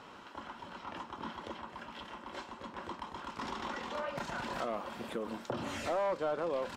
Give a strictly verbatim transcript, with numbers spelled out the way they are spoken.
Oh, he killed him. Oh god, hello.